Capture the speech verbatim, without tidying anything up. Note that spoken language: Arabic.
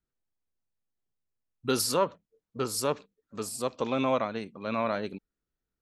بالظبط بالظبط بالظبط، الله ينور عليك، الله ينور عليك.